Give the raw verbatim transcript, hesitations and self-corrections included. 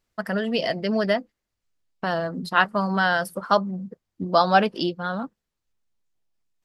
ما كانوش بيقدموا ده. فمش عارفة هما صحاب بأمارة ايه، فاهمة؟